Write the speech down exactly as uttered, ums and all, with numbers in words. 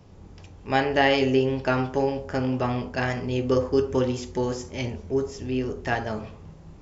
Mandai LINK, Kampong Kembangan Neighbourhood Police Post and Woodsville Tunnel